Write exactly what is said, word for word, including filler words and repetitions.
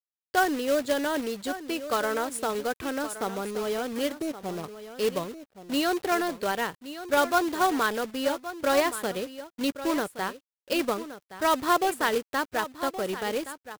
ନିୟୋଜନ ନିଯୁକ୍ତିକରଣ ସଂଗଠନ ସମନ୍ୱୟ ନିର୍ଦ୍ଦେଶନ ଏବଂ ନିୟନ୍ତ୍ରଣ ଦ୍ୱାରା ପ୍ରବନ୍ଧ ମାନବୀୟ ପ୍ରୟାସରେ ନିପୁଣତା ଏବଂ ପ୍ରଭାବଶାଳୀତା ପ୍ରାପ୍ତ କରିବାରେ